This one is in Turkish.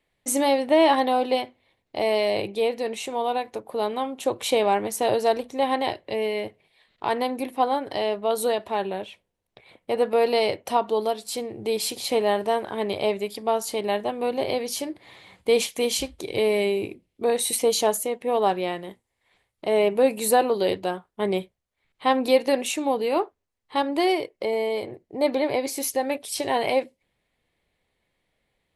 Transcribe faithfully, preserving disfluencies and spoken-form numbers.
Bizim evde hani öyle e, geri dönüşüm olarak da kullanılan çok şey var. Mesela özellikle hani e, annem gül falan e, vazo yaparlar. Ya da böyle tablolar için değişik şeylerden hani evdeki bazı şeylerden böyle ev için değişik değişik e, böyle süs eşyası yapıyorlar yani. E, böyle güzel oluyor da hani hem geri dönüşüm oluyor hem de e, ne bileyim evi süslemek için hani ev